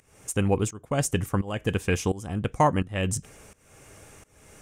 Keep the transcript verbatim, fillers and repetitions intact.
than what was requested from elected officials and department heads.